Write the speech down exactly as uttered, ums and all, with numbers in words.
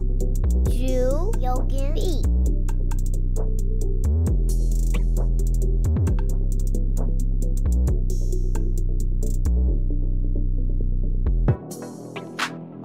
Ju Yogan B.